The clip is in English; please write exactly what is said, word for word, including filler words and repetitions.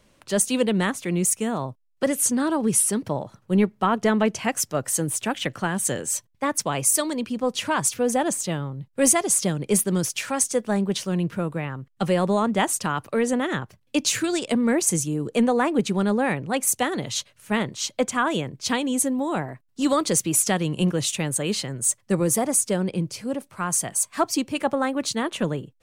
just even to master a new skill. But it's not always simple when you're bogged down by textbooks and structure classes. That's why so many people trust Rosetta Stone. Rosetta Stone is the most trusted language learning program, available on desktop or as an app. It truly immerses you in the language you want to learn, like Spanish, French, Italian, Chinese, and more. You won't just be studying English translations. The Rosetta Stone intuitive process helps you pick up a language naturally.